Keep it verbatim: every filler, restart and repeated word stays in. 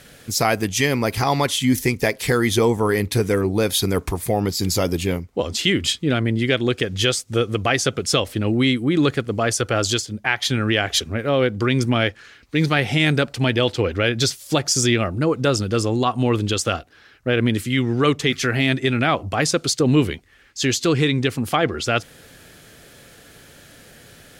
inside the gym, like how much do you think that carries over into their lifts and their performance inside the gym? Well, it's huge. You know, I mean, you got to look at just the, the bicep itself. You know, we we look at the bicep as just an action and reaction, right? Oh, it brings my brings my hand up to my deltoid, right? It just flexes the arm. No, it doesn't. It does a lot more than just that, right? I mean, if you rotate your hand in and out, bicep is still moving. So you're still hitting different fibers. That's